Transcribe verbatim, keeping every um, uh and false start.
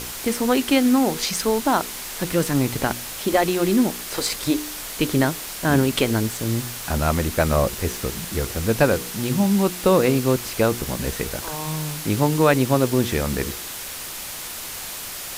でその意見の思想が竹雄さんが言ってた左寄りの組織的なあの意見なんですよね。あのアメリカのテストよりただ日本語と英語違うと思うんですよ。日本語は日本の文章を読んでる